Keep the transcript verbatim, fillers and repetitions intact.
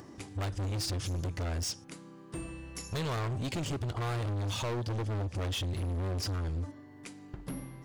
like the instinct from the big guys. Meanwhile, you can keep an eye on your whole delivery operation in real time.